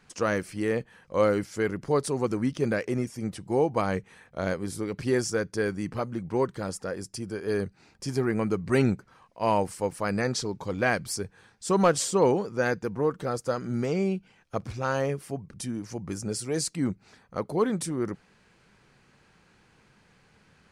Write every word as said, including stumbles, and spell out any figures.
strife here, or if uh, reports over the weekend are anything to go by, uh, it appears that uh, the public broadcaster is teeter, uh, teetering on the brink of uh, financial collapse. So much so that the broadcaster may apply for to for business rescue, according to a